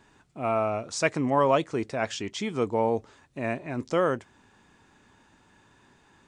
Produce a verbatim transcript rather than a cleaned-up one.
Uh, second, more likely to actually achieve the goal. And, and third,